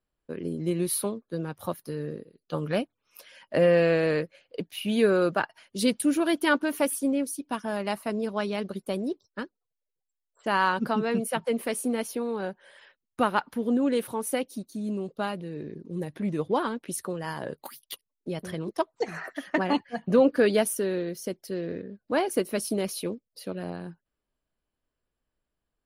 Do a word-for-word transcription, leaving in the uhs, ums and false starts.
les, les leçons de ma prof de, d'anglais. Euh, et puis, euh, bah, j'ai toujours été un peu fascinée aussi par euh, la famille royale britannique. Hein. Ça a quand même une certaine fascination euh, par, pour nous, les Français, qui, qui n'ont pas de, on n'a plus de roi, hein, puisqu'on l'a euh, il y a très longtemps. Voilà. Donc, il euh, y a ce, cette, euh, ouais, cette fascination sur la